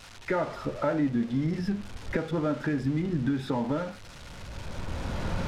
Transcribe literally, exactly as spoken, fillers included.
quatre allée de Guise, quatre-vingt-treize mille deux cent vingt